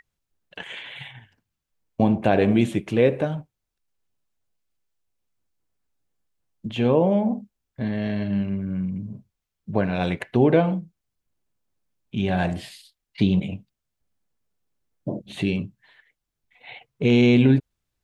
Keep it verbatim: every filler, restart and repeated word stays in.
Montar en bicicleta. Yo, em, bueno, la lectura y al cine. Sí. El